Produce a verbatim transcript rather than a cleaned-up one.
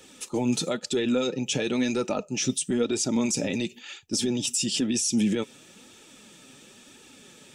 Aufgrund aktueller Entscheidungen der Datenschutzbehörde sind wir uns einig, dass wir nicht sicher wissen, wie wir